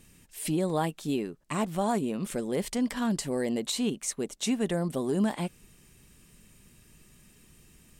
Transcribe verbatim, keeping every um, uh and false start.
Feel like you. Add volume for lift and contour in the cheeks with Juvederm Voluma X.